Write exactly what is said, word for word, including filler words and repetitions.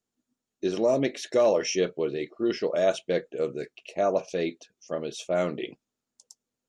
Islamic scholarship was a crucial aspect of the Caliphate from its founding.